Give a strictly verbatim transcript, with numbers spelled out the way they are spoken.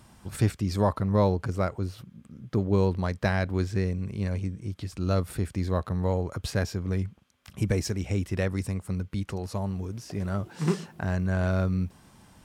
fifties rock and roll, because that was the world my dad was in. You know, he he just loved fifties rock and roll obsessively. He basically hated everything from the Beatles onwards, you know. And um,